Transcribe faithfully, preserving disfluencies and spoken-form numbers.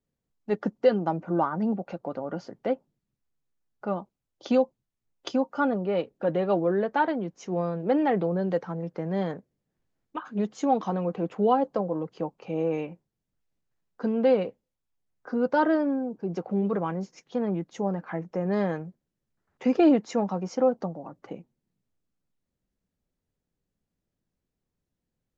근데 그때는 난 별로 안 행복했거든, 어렸을 때. 그 기억 기억하는 게, 그러니까 내가 원래 다른 유치원 맨날 노는 데 다닐 때는 막 유치원 가는 걸 되게 좋아했던 걸로 기억해. 근데 그 다른 그 이제 공부를 많이 시키는 유치원에 갈 때는 되게 유치원 가기 싫어했던 것 같아.